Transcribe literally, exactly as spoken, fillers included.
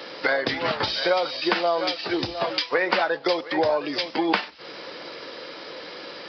Baby, thugs get lonely too. We ain't gotta go through all these boo